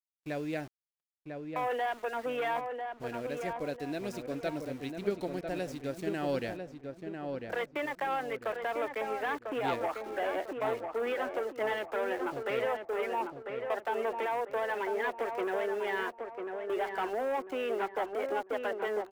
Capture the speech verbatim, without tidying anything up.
Claudia. Claudia. Hola, buenos días. Hola, bueno, buenos gracias días. por atendernos bueno, y contarnos en principio cómo está la situación ahora. La situación ahora. Recién acaban de cortar lo que es gas y agua. Pudieron solucionar el problema, okay. pero estuvimos cortando clavo toda la mañana porque no venía, porque no venía Gacamusi, no se hacía